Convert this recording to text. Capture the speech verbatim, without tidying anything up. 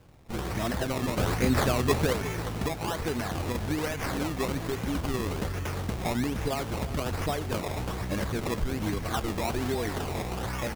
Gun and armor inside the building. Don't like it now. The U S C one fifty-three. On new plaza, press site level, and a physical preview of Abu Dhabi Warriors.